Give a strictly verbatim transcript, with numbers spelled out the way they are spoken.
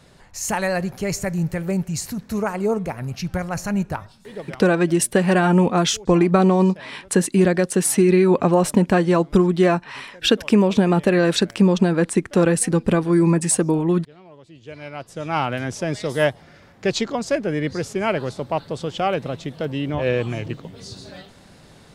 Sale la richiesta di interventi strutturali organici per la sanità. Ktorá vedie z Teheránu až po Libanon, cez Irak a cez Sýriu a vlastne tadiaľ prúdia všetky možné materiály, všetky možné veci, ktoré si dopravujú medzi sebou ľudí. Generazionale, nel senso che che ci consente di ripristinare questo patto sociale tra cittadino e medico.